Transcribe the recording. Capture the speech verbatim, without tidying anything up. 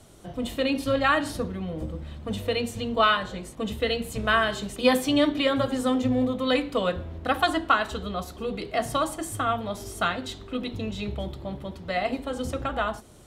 com diferentes olhares sobre o mundo, com diferentes linguagens, com diferentes imagens e assim ampliando a visão de mundo do leitor. Para fazer parte do nosso clube é só acessar o nosso site clube quindim ponto com ponto br e fazer o seu cadastro.